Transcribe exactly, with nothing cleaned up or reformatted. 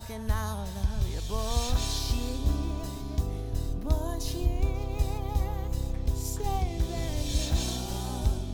All of your bullshit, bullshit.